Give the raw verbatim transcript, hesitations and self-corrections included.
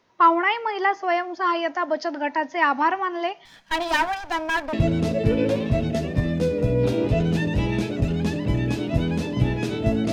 पावणाई महिला स्वयंसहाय्यता बचत गटाचे आभार मानले आणि यावेळी त्यांना